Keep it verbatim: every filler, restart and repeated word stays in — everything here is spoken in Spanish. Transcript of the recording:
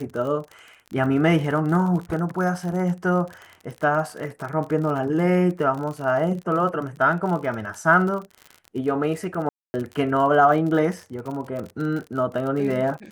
y todo. Y a mí me dijeron, no, usted no puede hacer esto, estás, estás rompiendo la ley, te vamos a esto, lo otro. Me estaban como que amenazando y yo me hice como el que no hablaba inglés. Yo como que mm, no tengo ni idea.